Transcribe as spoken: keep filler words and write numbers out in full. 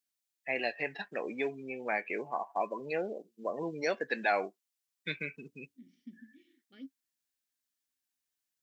Hay là thêm thắt nội dung nhưng mà, kiểu, họ họ vẫn nhớ vẫn luôn nhớ về tình đầu. Bởi